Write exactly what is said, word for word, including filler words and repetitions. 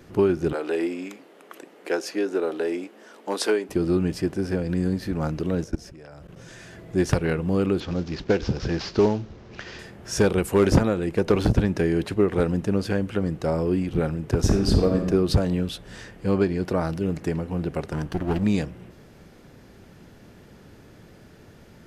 Pues de la ley, casi desde la ley once veintidós de dos mil siete se ha venido insinuando la necesidad de desarrollar un modelo de zonas dispersas. Esto se refuerza en la ley catorce treinta y ocho, pero realmente no se ha implementado, y realmente hace solamente dos años hemos venido trabajando en el tema con el departamento de Urbainía.